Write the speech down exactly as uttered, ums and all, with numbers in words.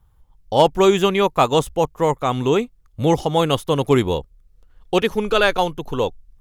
অপ্ৰয়োজনীয় কাগজ-পত্ৰৰ কাম লৈ মোৰ সময় নষ্ট নকৰিব! অতি সোনকালে একাউণ্টটো খোলক!